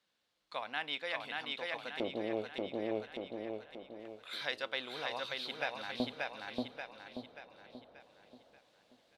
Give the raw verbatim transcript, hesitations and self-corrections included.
ก่อนหน้านี้ก็ยังเห็นทำตัวปกติใครจะไปรู้เราจะไปคิดแบบนั้นคิดแบบนั้นคิดแบบนั้นคิดแบบนั้น